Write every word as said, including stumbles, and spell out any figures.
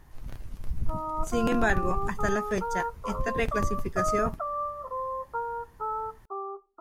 Sin embargo, hasta la fecha, esta reclasificación